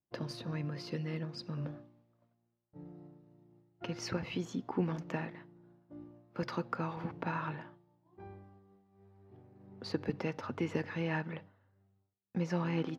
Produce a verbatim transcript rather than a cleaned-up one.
tension émotionnelle en ce moment. Qu'elle soit physique ou mentale, votre corps vous parle. Ce peut être désagréable, mais en réalité,